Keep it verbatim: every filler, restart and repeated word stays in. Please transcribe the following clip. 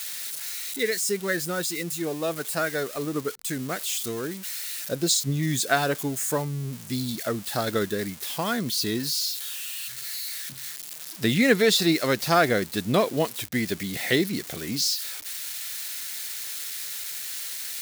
Yeah, that segues nicely into your Love Otago a little bit too much story. Uh, this news article from the Otago Daily Times says, the University of Otago did not want to be the behaviour police.